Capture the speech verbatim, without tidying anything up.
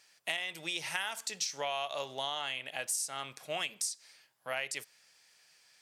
And we have to draw a line at some point, right? If